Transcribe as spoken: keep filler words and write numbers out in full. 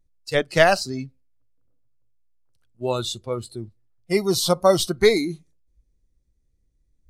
Ted Cassidy was supposed to. He was supposed to be